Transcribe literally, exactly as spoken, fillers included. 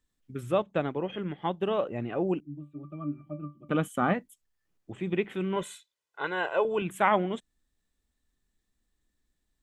بالظبط، انا بروح المحاضره يعني اول، بص هو طبعا المحاضره بتبقى ثلاث ساعات، وفي بريك في النص. انا اول ساعه ونص